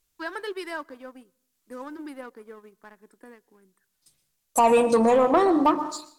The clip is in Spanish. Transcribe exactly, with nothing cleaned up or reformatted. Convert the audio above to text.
Voy a mandar el video que yo vi. Te voy a mandar un video que yo vi para que tú te des cuenta. Está bien, tú me lo mandas.